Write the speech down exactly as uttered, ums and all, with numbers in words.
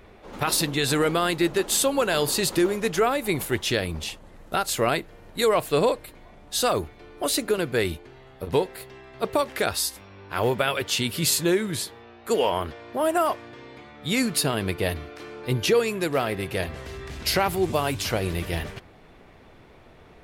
Passengers are reminded that someone else is doing the driving for a change. That's right, you're off the hook. So, what's it going to be? A book? A podcast? How about a cheeky snooze? Go on, why not? You time again. Enjoying the ride again. Travel by train again.